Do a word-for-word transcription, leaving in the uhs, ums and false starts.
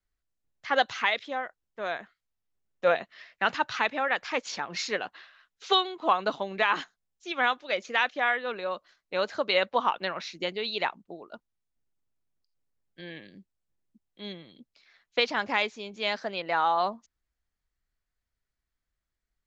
他的排片儿，对对，然后他排片有点太强势了，疯狂的轰炸，基本上不给其他片儿就留留特别不好那种时间，就一两部了。嗯嗯，非常开心今天和你聊